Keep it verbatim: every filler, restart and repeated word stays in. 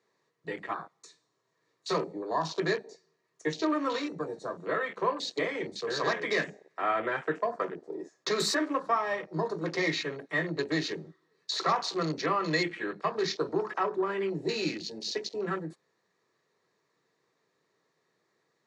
Descartes. So, you lost a bit. You're still in the lead, but it's a very close game, so select again. Uh, math for twelve hundred, please. To simplify multiplication and division, Scotsman John Napier published a book outlining these in sixteen hundred.